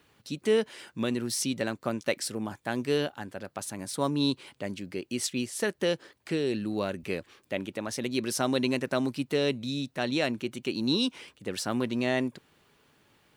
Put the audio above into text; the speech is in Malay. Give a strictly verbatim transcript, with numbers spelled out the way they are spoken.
Kita menerusi dalam konteks rumah tangga antara pasangan suami dan juga isteri serta keluarga. Dan kita masih lagi bersama dengan tetamu kita di talian ketika ini. Kita bersama dengan